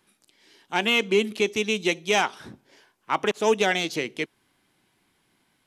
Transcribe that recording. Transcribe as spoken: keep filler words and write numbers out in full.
અને બિનખેતીની જગ્યા આપણે સૌ જાણીએ છીએ કે